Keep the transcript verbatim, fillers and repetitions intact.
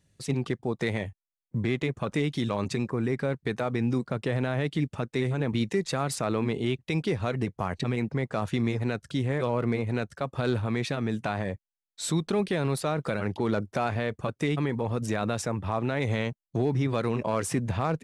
सिंह के पोते हैं। बेटे फतेह की लॉन्चिंग को लेकर पिता बिंदु का कहना है कि फतेह ने बीते चार सालों में एक्टिंग के हर डिपार्टमेंट में काफी मेहनत की है और मेहनत का फल हमेशा मिलता है। सूत्रों के अनुसार करण को लगता है फतेह में बहुत ज्यादा संभावनाएं हैं, वो भी वरुण और सिद्धार्थ